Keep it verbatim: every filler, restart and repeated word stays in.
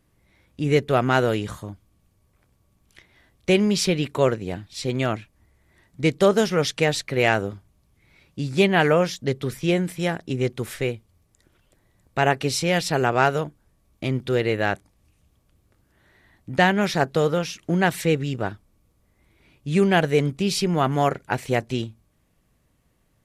y de tu amado Hijo. Ten misericordia, Señor, de todos los que has creado, y llénalos de tu ciencia y de tu fe, para que seas alabado en tu heredad. Danos a todos una fe viva y un ardentísimo amor hacia ti,